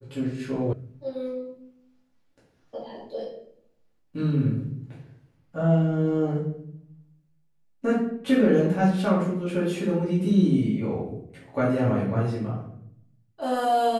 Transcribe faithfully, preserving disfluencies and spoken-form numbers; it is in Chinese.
就是说我，嗯，不太对。嗯嗯，那这个人他上出租车去的目的地有关键吗？有关系吗？